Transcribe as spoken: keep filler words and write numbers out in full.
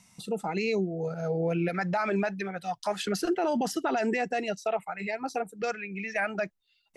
مصروف عليه و- والدعم المادي ما بيتوقفش. بس انت لو بصيت على انديه تانية اتصرف عليه، يعني مثلا في الدوري الانجليزي عندك